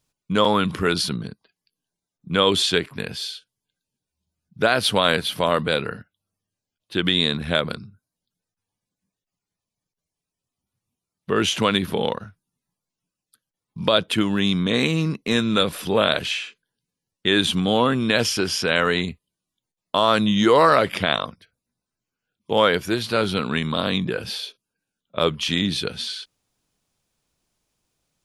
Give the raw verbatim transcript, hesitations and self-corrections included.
no imprisonment, no sickness. That's why it's far better to be in heaven. Verse twenty-four, but to remain in the flesh is more necessary on your account. Boy, if this doesn't remind us of Jesus,